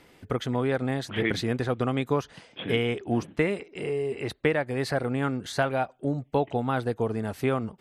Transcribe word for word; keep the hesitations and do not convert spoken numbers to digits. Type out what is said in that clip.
el próximo viernes de sí. presidentes autonómicos. Sí. Eh, ¿Usted eh, espera que de esa reunión salga un poco más de coordinación